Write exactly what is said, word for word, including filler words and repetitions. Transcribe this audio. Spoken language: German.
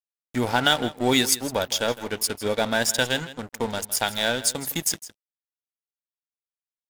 Johanna Obojes-Rubatscher wurde zur Bürgermeisterin und Thomas Zangerl zum Vizepräsidenten.